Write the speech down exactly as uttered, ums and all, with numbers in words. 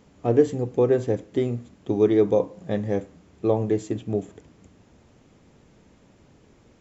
other Singaporeans have things to worry about and have long they since moved